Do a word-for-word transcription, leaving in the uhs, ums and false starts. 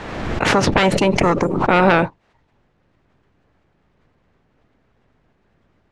Suspense em tudo. Aham.